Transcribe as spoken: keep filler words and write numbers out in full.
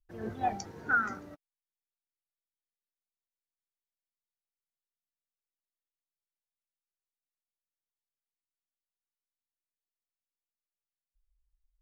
有点烫。